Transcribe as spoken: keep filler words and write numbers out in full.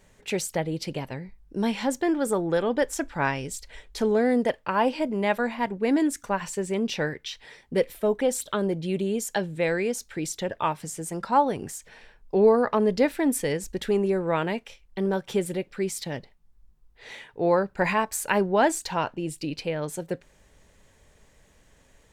study together, my husband was a little bit surprised to learn that I had never had women's classes in church that focused on the duties of various priesthood offices and callings, or on the differences between the Aaronic and Melchizedek priesthood. Or perhaps I was taught these details of the